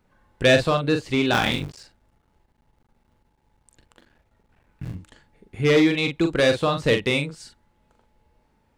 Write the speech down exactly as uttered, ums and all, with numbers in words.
Press on these three lines. Here you need to press on settings.